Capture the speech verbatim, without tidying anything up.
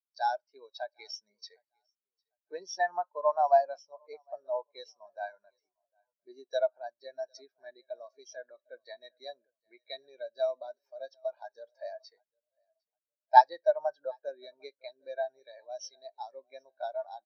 ચાર થી ઓછા કેસની છે. ક્વીન્સલેન્ડમાં કોરોના વાયરસનો એક પણ નવો કેસ નોંધાયો નથી. બીજી તરફ રાજ્યના chief medical officer doctor Janet young વીકેન્ડની રજાઓ બાદ ફરજ પર હાજર થયા છે. તાજેતરમાં જ ડોક્ટર યંગે કેનબેરાની રહેવાસીને આરોગ્યનું કારણ